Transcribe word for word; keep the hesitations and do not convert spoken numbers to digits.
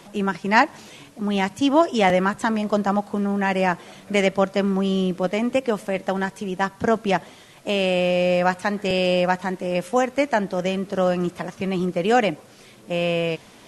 imaginar, muy activo, y además también contamos con un área de deportes muy potente que oferta una actividad propia eh, bastante, bastante fuerte, tanto dentro en instalaciones interiores. Eh,